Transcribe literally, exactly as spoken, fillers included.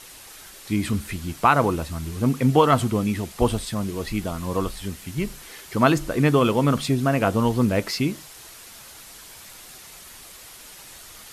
στη Σουνφική. Πάρα πολύ σημαντικό. Δεν, δεν μπορώ να σου τονίσω πόσο σημαντικός ήταν ο ρόλος της Σουνφική. Και μάλιστα είναι το λεγόμενο ψήφισμα εκατόν ογδόντα έξι.